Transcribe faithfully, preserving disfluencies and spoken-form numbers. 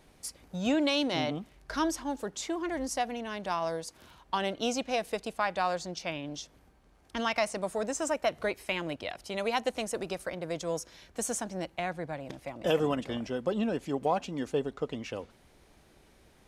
you name it, mm-hmm. comes home for two hundred seventy-nine dollars on an easy pay of fifty-five dollars and change. And like I said before, this is like that great family gift. You know, we have the things that we give for individuals. This is something that everybody in the family Everyone can enjoy. Can enjoy. But you know, if you're watching your favorite cooking show,